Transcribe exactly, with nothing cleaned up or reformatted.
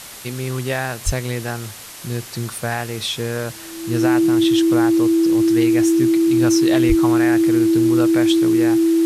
Mi ugye Cegléden nőttünk fel, és ugye az általános iskolát ott, ott végeztük. Igaz, hogy elég hamar elkerültünk Budapestre, ugye